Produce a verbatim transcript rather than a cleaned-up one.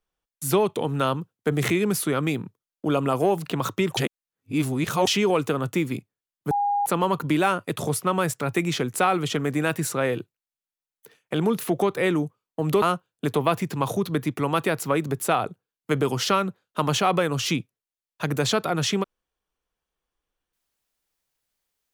זאת אומנם במחירים מסוימים, אולם לרוב כמכפיל שהיוו איכה שיר או אלטרנטיבי, וצמה מקבילה את חוסנם האסטרטגי של צה"ל ושל מדינת ישראל. אל מול תפוקות אלו עומדות לטובת התמחות בדיפלומטיה הצבאית בצה"ל, ובראשן המשאב האנושי, הקדשת אנשים